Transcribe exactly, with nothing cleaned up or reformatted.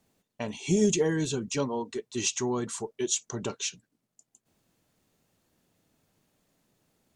and huge areas of jungle get destroyed for its production.